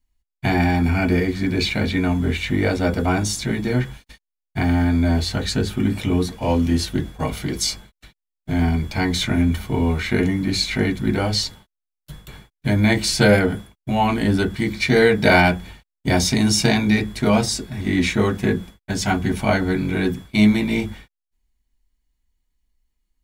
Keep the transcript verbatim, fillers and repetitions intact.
and had the exit strategy number three as advanced trader, and uh, successfully closed all this with profits. And thanks, Trent, for sharing this trade with us. The next uh, one is a picture that Yasin sent it to us. He shorted S and P five hundred E-mini